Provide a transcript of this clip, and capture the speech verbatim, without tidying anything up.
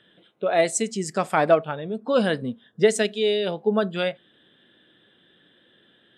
तो ऐसे चीज़ का फ़ायदा उठाने में कोई हर्ज नहीं। जैसा कि हुकूमत जो है